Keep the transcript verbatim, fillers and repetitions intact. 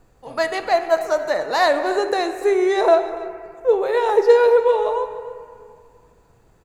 หนูไม่ได้เป็นตั้งแต่แรกหนูเป็นตั้งแต่สี่อะหนูไม่อยากเชื่อให้หมอ